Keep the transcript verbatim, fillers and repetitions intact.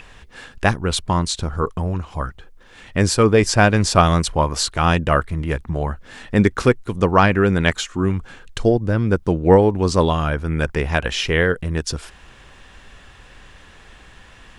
that response to her own heart. And so they sat in silence while the sky darkened yet more, and the click of the rider in the next room told them that the world was alive and that they had a share in its effect.